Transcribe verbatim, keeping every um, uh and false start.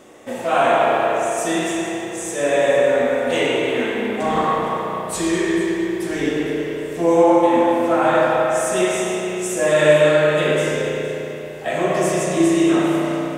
Five, six, seven, eight, and one, two, three, four, and five, six, seven, eight. I hope this is easy enough.